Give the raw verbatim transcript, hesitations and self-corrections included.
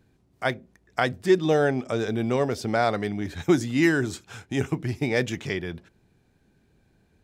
I I did learn a, an enormous amount. I mean, we, it was years, you know, being educated.